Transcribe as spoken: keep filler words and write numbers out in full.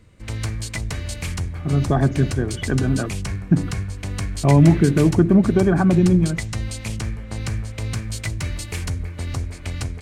خلاص واحد صفر يا باشا، ابدأ من الأول. هو ممكن كنت ممكن تقول لي محمد النني بس.